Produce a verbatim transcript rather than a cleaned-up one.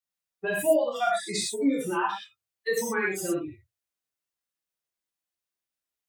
Mijn volgende gast is voor u een vraag en voor mij nog veel meer.